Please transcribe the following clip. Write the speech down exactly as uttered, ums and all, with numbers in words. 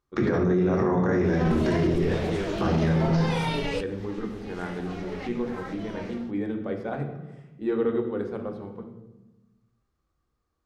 Picando ahí la roca y la gente y bañándose. Él es muy profesional, los chicos no piquen aquí, cuiden el paisaje y yo creo que por esa razón pues